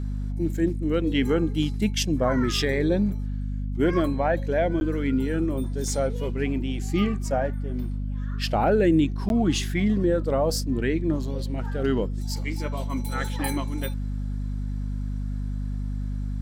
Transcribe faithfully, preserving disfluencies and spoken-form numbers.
finden würden, die würden die dicksten Bäume schälen, würden den Wald gleich mal ruinieren und deshalb verbringen die viel Zeit im Stall. Eine Kuh ist viel mehr draußen, Regen und sowas macht ja überhaupt nichts. Du kriegst aber auch am Tag schnell mal hundert